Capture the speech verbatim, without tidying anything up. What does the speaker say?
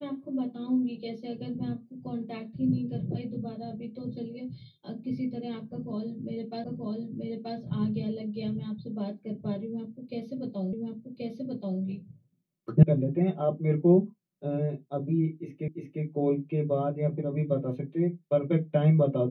मैं आपको बताऊंगी कैसे, अगर मैं आपको कांटेक्ट ही नहीं कर पाई दोबारा अभी तो चलिए, अ, किसी तरह आपका कॉल मेरे पास कॉल मेरे पास आ गया, लग गया, मैं आपसे बात कर पा रही हूँ, मैं आपको कैसे बताऊंगी मैं आपको कैसे बताऊंगी कर लेते हैं। आप मेरे को अ, अभी इसके इसके कॉल के बाद या फिर अभी बता सकते हैं, परफेक्ट टाइम बता